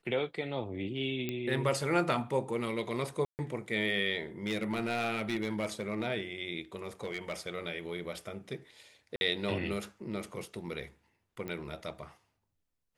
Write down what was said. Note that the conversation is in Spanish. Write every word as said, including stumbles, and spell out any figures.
Creo que no En vi. Barcelona tampoco, no, lo conozco bien porque mi hermana vive en Barcelona y conozco bien Barcelona y voy bastante. Eh, no, no Mm. es, no es costumbre poner una tapa.